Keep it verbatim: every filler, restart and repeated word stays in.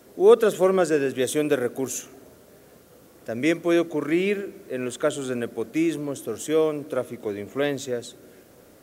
u otras formas de desviación de recursos. También puede ocurrir en los casos de nepotismo, extorsión, tráfico de influencias,